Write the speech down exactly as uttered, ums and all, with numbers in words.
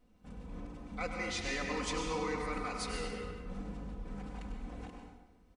Отлично, я получил новую информацию.